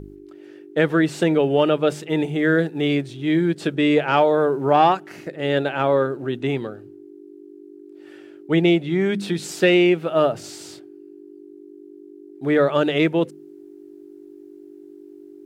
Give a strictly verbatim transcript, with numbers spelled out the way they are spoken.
Every single one of us in here needs you to be our rock and our redeemer. We need you to save us. We are unable to